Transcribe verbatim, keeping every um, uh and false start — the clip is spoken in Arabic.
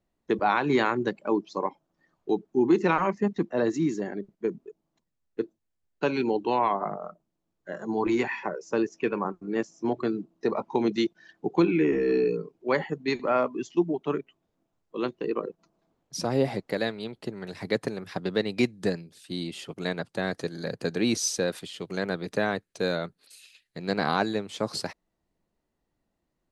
بتبقى عاليه عندك قوي بصراحه. وب- وبيئه العمل فيها بتبقى لذيذه يعني، ب- ب- بتخلي الموضوع آه، مريح سلس كده مع الناس، ممكن تبقى كوميدي، وكل واحد بيبقى باسلوبه وطريقته. ولا انت ايه رايك؟ صحيح الكلام. يمكن من الحاجات اللي محبباني جدا في الشغلانة بتاعة التدريس، في الشغلانة بتاعة ان انا اعلم شخص